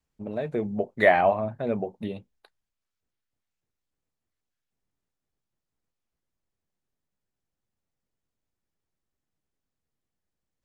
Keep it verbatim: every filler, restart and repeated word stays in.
Mình lấy từ bột gạo hả hay là bột gì?